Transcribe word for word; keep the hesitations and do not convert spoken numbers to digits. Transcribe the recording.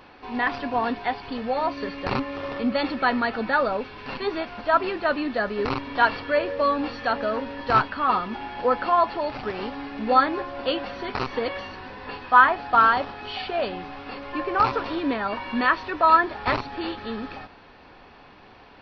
Master Bond's S P wall system, invented by Michael Bello, visit w w w dot spray foam stucco dot com or call toll-free one eight six six, five five, shave. You can also email masterbondspe inc